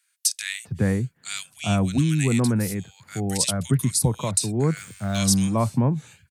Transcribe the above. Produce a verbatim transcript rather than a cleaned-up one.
today. Uh, we were nominated for a British Podcast Award um, last month.